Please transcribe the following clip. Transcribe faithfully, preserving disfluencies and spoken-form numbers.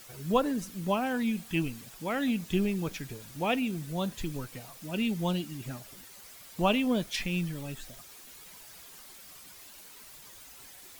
What is? Why are you doing it? Why are you doing what you're doing? Why do you want to work out? Why do you want to eat healthy? Why do you want to change your lifestyle?